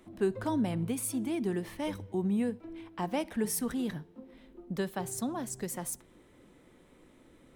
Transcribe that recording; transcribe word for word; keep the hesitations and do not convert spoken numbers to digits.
peut quand même décider de le faire au mieux, avec le sourire, de façon à ce que ça se